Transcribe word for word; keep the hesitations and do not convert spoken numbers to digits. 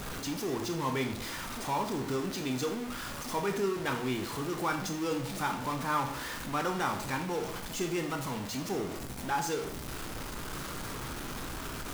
Chính phủ Trương Hòa Bình, Phó Thủ tướng Trịnh Đình Dũng, Phó Bí thư Đảng ủy khối cơ quan Trung ương Phạm Quang Thao và đông đảo cán bộ, chuyên viên Văn phòng Chính phủ đã dự.